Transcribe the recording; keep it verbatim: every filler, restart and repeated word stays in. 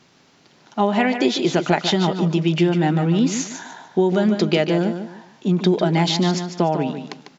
Our heritage is a collection of individual memories woven together into a national story.